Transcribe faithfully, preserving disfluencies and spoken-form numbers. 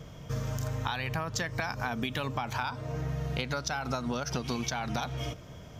আর এটা হচ্ছে একটা বিটল পাঠা, এটাও চার দাঁত বয়স, নতুন চার দাঁত।